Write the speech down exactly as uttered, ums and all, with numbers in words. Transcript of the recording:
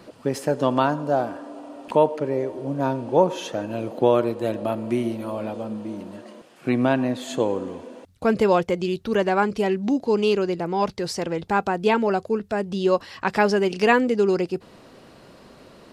Questa domanda copre un'angoscia nel cuore del bambino o la bambina. Rimane solo. Quante volte addirittura davanti al buco nero della morte, osserva il Papa, diamo la colpa a Dio a causa del grande dolore che